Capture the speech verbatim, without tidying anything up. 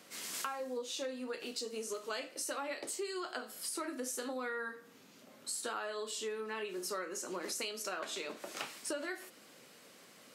I will show you what each of these look like. So I got two of sort of the similar style shoe, not even sort of the similar, same style shoe. So they're